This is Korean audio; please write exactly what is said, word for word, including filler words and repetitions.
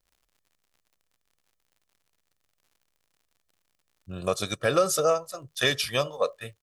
음, 맞아. 그 밸런스가 항상 제일 중요한 것 같아.